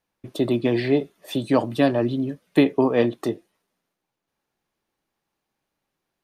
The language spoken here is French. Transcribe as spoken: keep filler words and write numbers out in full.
Polt dégagé figure bien la ligne P O L T.